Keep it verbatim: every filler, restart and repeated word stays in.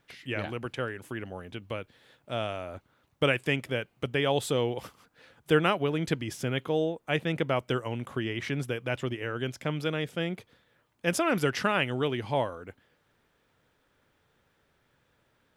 yeah, yeah. libertarian, freedom oriented. But uh, but I think that, but they also, they're not willing to be cynical, I think, about their own creations. That That's where the arrogance comes in, I think. And sometimes they're trying really hard.